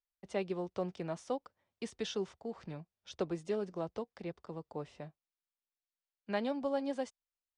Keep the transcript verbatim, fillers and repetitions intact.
Натягивал тонкий носок и спешил в кухню, чтобы сделать глоток крепкого кофе. На нем была не застегнута